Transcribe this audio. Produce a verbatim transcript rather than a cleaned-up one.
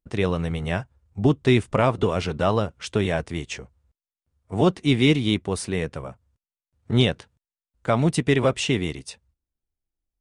смотрела на меня, будто и вправду ожидала, что я отвечу. Вот и верь ей после этого. Нет. Кому теперь вообще верить?